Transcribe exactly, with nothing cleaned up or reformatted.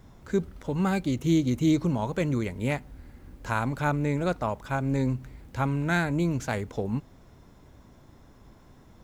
คือผมมากี่ทีกี่ทีคุณหมอก็เป็นอยู่อย่างเงี้ยถามคำนึงแล้วก็ตอบคำนึงทำหน้านิ่งใส่ผม